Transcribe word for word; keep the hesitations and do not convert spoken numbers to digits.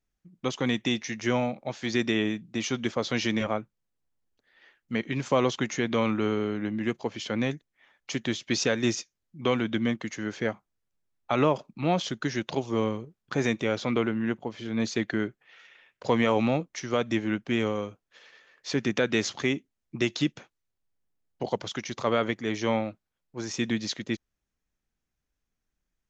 Lorsqu'on était étudiant, on faisait des, des choses de façon générale. Mais une fois, lorsque tu es dans le, le milieu professionnel, tu te spécialises dans le domaine que tu veux faire. Alors, moi, ce que je trouve euh, très intéressant dans le milieu professionnel, c'est que, premièrement, tu vas développer euh, cet état d'esprit d'équipe. Pourquoi? Parce que tu travailles avec les gens, vous essayez de discuter